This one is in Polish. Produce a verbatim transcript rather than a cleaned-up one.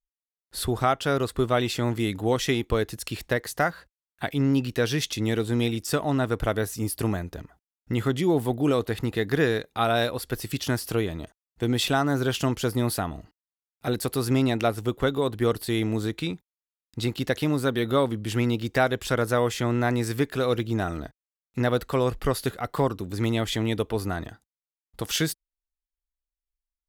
Słuchacze rozpływali się w jej głosie i poetyckich tekstach, a inni gitarzyści nie rozumieli, co ona wyprawia z instrumentem. Nie chodziło w ogóle o technikę gry, ale o specyficzne strojenie, wymyślane zresztą przez nią samą. Ale co to zmienia dla zwykłego odbiorcy jej muzyki? Dzięki takiemu zabiegowi brzmienie gitary przeradzało się na niezwykle oryginalne i nawet kolor prostych akordów zmieniał się nie do poznania. To wszystko